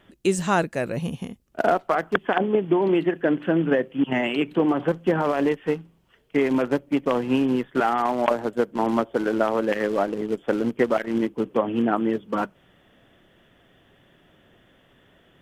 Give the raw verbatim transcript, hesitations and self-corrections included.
इजहार कर रहे हैं? पाकिस्तान में दो मेजर कंसर्न रहती हैं। एक तो मजहब के हवाले से कि मजहब की तौहीन, इस्लाम और हजरत मोहम्मद सल्लल्लाहु अलैहि वसल्लम के बारे में कोई तौहीन आमेज बात